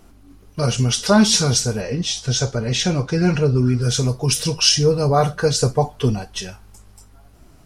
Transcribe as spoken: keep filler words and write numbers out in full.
Les mestrances d'Arenys desapareixen o queden reduïdes a la construcció de barques de poc tonatge.